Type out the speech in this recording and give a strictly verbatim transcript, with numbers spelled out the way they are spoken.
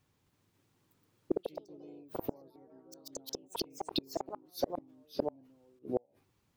Italy was already well known for its seminal war.